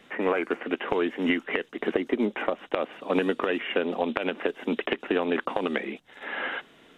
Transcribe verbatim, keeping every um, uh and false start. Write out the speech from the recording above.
Labour for the Tories and UKIP because they didn't trust us on immigration, on benefits, and particularly on the economy.